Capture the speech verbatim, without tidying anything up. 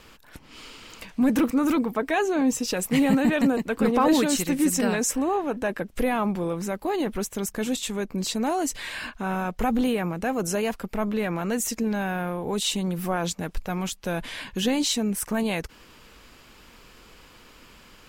Мы друг на друга показываем сейчас. Ну, я, наверное, такое ну, небольшое вступительное да. слово, да, как преамбула в законе. Я просто расскажу, с чего это начиналось. А, проблема, да, вот заявка проблема, она действительно очень важная, потому что женщин склоняют